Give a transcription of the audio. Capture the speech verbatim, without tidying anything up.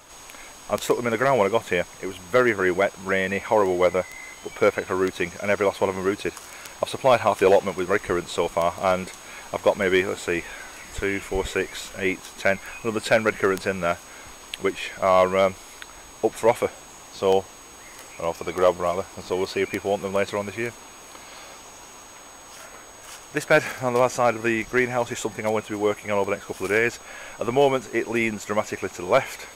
I'd stuck them in the ground when I got here. It was very, very wet, rainy, horrible weather, but perfect for rooting, and every last one of them rooted. I've supplied half the allotment with red currants so far, and I've got maybe, let's see, two, four, six, eight, ten, another ten red currants in there, which are um, up for offer. So, or for the grab rather, and so we'll see if people want them later on this year. This bed on the left side of the greenhouse is something I want to be working on over the next couple of days. At the moment it leans dramatically to the left,